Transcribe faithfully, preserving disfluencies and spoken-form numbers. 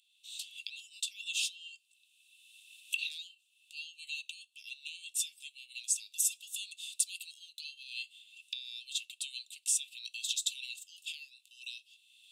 I'm not entirely sure how well we're going to do it, but I know exactly where we're going to start. The simple thing to make them all go away, uh, which I could do in a quick second, is just turning off all power and water.